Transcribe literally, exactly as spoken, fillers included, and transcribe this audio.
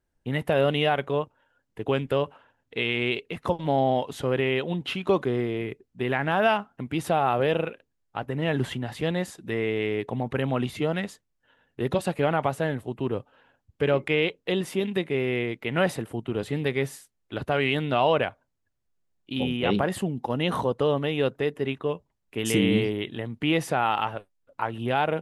Y en esta de Donnie Darko, te cuento, eh, es como sobre un chico que de la nada empieza a ver, a tener alucinaciones de como premoniciones de cosas que van a pasar en el futuro, pero que él siente que, que no es el futuro, siente que es, lo está viviendo ahora. Ok, Y aparece un conejo todo medio tétrico que sí, le, le empieza a, a guiar